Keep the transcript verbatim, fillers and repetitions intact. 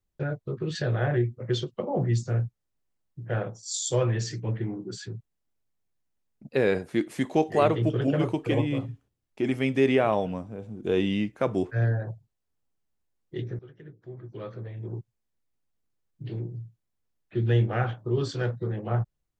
tá? Todo pelo cenário, e a pessoa fica mal vista, né? Ficar só nesse conteúdo, assim. É, fi- ficou E aí claro tem pro toda aquela público que tropa, ele, que ele venderia a alma. É, aí acabou. é, e aí tem todo aquele público lá também do, do, que o Neymar trouxe, né? Porque o Neymar